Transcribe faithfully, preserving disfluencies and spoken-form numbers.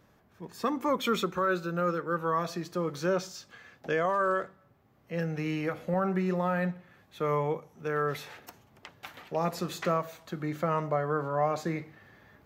Some folks are surprised to know that River Aussie still exists. They are in the Hornby line, so there's lots of stuff to be found by River Aussie.